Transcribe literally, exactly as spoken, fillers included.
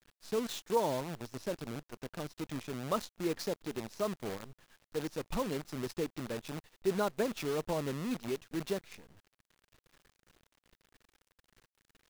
So strong was the sentiment that the Constitution must be accepted in some form that its opponents in the State Convention did not venture upon immediate rejection.